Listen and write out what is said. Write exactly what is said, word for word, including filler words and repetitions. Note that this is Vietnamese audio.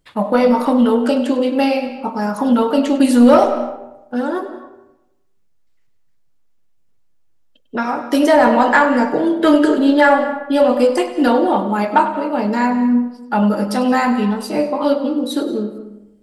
Bỏ quê mà không nấu canh chua bí me hoặc là không nấu canh chua bí dứa. Đó. Đó, tính ra là món ăn là cũng tương tự như nhau, nhưng mà cái cách nấu ở ngoài Bắc với ngoài Nam, ở, ở trong Nam thì nó sẽ có hơi có một sự